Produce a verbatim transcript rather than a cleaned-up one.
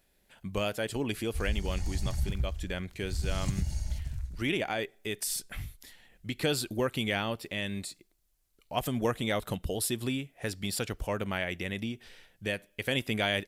But I totally feel for anyone who is not feeling up to them, because um, really, I it's because working out and often working out compulsively has been such a part of my identity that if anything, I